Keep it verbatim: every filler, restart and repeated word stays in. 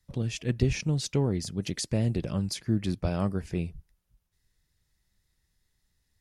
published additional stories which expanded on Scrooge's biography.